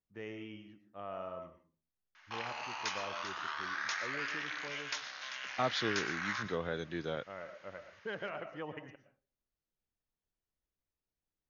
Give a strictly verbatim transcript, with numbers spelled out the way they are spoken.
they um they have to survive basically. Are you okay with spoilers? Absolutely, you can go ahead and do that. All right, all right. I feel like